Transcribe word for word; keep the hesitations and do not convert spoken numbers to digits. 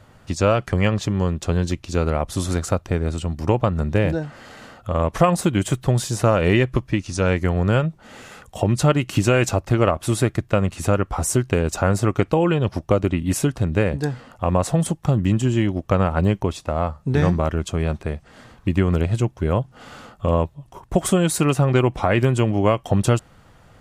기자, 경향신문 전현직 기자들 압수수색 사태에 대해서 좀 물어봤는데 네. 어, 프랑스 뉴스통신사 에이에프피 기자의 경우는 검찰이 기자의 자택을 압수수색했다는 기사를 봤을 때 자연스럽게 떠올리는 국가들이 있을 텐데 네. 아마 성숙한 민주주의 국가는 아닐 것이다. 네. 이런 말을 저희한테 미디어오늘에 해줬고요. 어, 폭스뉴스를 상대로 바이든 정부가 검찰